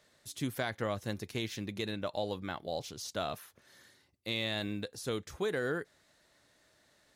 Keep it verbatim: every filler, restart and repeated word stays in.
two-factor authentication to get into all of Matt Walsh's stuff. And so Twitter